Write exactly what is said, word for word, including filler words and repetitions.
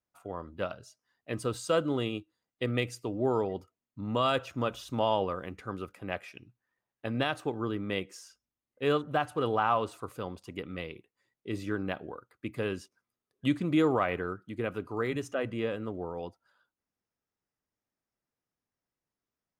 platform does. And so suddenly it makes the world much, much smaller in terms of connection. And that's what really makes it, that's what allows for films to get made, is your network. Because you can be a writer, you can have the greatest idea in the world,